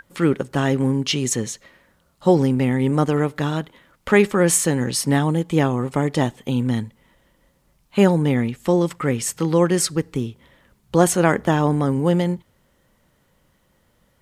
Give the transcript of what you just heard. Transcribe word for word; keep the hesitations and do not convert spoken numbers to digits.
fruit of thy womb, Jesus. Holy Mary, Mother of God, pray for us sinners, now and at the hour of our death. Amen. Hail Mary, full of grace, the Lord is with thee. Blessed art thou among women,